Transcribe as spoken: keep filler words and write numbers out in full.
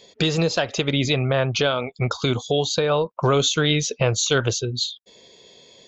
Business activities in Manjung include wholesale, groceries, and services.